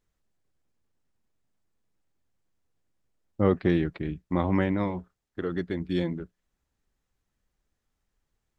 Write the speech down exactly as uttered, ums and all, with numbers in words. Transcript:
Ok, ok, más o menos creo que te entiendo.